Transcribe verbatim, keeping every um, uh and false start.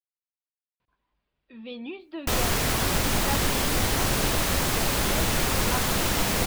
Vénus de guerre.